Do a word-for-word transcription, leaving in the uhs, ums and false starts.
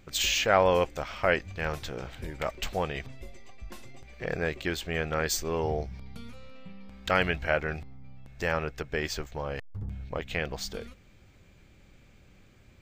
Let's shallow up the height down to maybe about twenty. And that gives me a nice little diamond pattern down at the base of my, my candlestick.